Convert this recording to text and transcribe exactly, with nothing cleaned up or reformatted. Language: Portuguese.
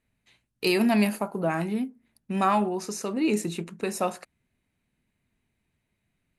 Eu, na minha faculdade, mal ouço sobre isso. Tipo, o pessoal fica